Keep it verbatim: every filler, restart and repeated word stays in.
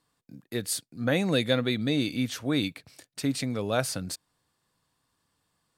it's mainly going to be me each week teaching the lessons.